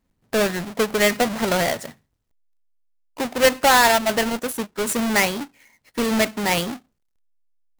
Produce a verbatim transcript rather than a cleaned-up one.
তোর কুকুরের পেট ভালো হয়ে যায়। কুকুরের তো আর আমাদের মতো সিপ্রোসিন নাই, ফিলমেট নাই।